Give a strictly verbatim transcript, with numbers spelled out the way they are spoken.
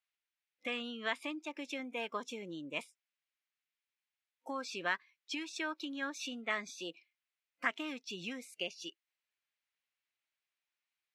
定員は先着順でごじゅうにんです。講師は中小企業診断士、竹内祐介氏。